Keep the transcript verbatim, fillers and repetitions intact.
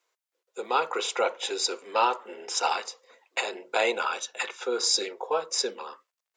The microstructures of martensite and bainite at first seem quite similar.